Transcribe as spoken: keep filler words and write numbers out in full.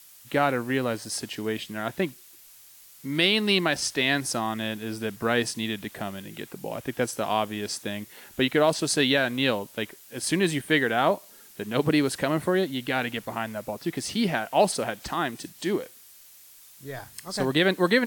got to realize the situation there. I think mainly my stance on it is that Bryce needed to come in and get the ball. I think that's the obvious thing. But you could also say, yeah, Neil, like as soon as you figured out that nobody was coming for you, you got to get behind that ball too, because he had also had time to do it. Yeah. Okay. So we're giving we're giving